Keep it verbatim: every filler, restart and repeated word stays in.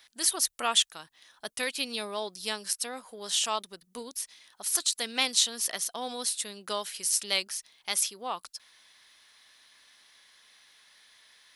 This was Proshka, a thirteen year old youngster who was shod with boots of such dimensions as almost to engulf his legs as he walked.